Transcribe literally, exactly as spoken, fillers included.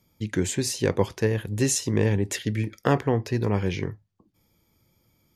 que ceux-ci apportèrent décimèrent les tribus implantées dans la région.